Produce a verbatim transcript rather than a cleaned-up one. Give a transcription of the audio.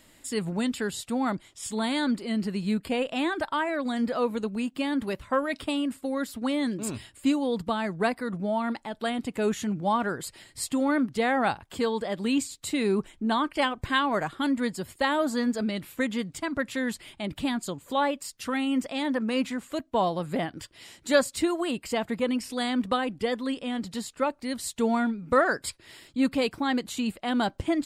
Massive winter storm slammed into the U K and Ireland over the weekend with hurricane-force winds, mm. fueled by record-warm Atlantic Ocean waters. Storm Dara killed at least two, knocked out power to hundreds of thousands amid frigid temperatures, and canceled flights, trains, and a major football event. Just two weeks after getting slammed by deadly and destructive Storm Bert. U K climate chief Emma Pinch